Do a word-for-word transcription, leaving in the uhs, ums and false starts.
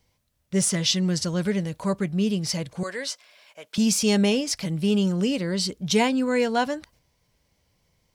The session was delivered in the corporate meetings headquarters at P C M A's Convening Leaders, January eleventh,